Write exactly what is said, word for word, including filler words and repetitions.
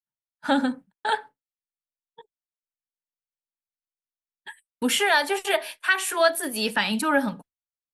不是啊，就是他说自己反应就是很